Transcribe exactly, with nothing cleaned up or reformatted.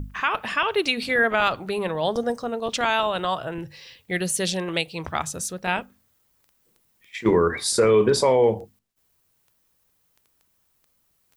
How how did you hear about being enrolled in the clinical trial and all and your decision making process with that? Sure. So this all